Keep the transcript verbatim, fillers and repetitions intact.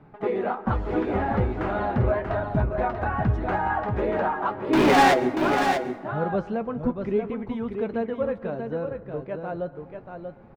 तेरा अखियाँ घर बसल्या पण खूप क्रिएटिव्हिटी यूज करता येते बरं का, जर डोक्यात आलं डोक्यात आलं